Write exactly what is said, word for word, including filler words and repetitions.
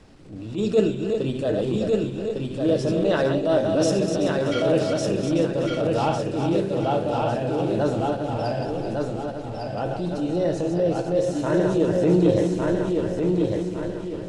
Legal तरीका legal तरीका ये असल में आइंदा नस्ल से आइंदा नस्लियत राष्ट्रीयत बाकी चीज़ें असल में इसमें सानवी और ज़िंदगी है सानवी और ज़िंदगी है।